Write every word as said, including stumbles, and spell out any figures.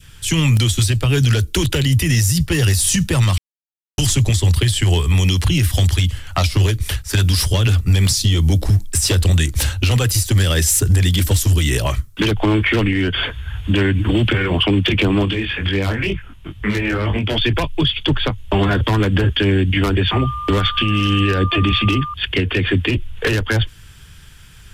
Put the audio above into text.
de se séparer de la totalité des hyper et supermarchés pour se concentrer sur Monoprix et Franprix. À Choré, c'est la douche froide, même si beaucoup s'y attendaient. Jean-Baptiste Mérès, délégué Force ouvrière. La conjoncture du, de, du groupe, on s'en doutait qu'à un moment donné, ça devait arriver. Mais euh, on ne pensait pas aussitôt que ça. On attend la date euh, du vingt décembre, voir ce qui a été décidé, ce qui a été accepté. Et après,